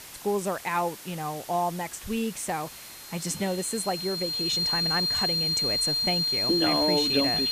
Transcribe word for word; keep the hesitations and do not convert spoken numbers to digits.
Schools are out, you know, all next week, so I just know this is like your vacation time, and I'm cutting into it, so thank you. No, I appreciate don't it. Be